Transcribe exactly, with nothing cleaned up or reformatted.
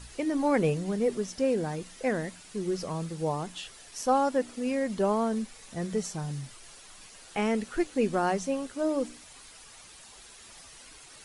In the morning, when it was daylight, Eric, who was on the watch, saw the clear dawn and the sun, and quickly rising, clothed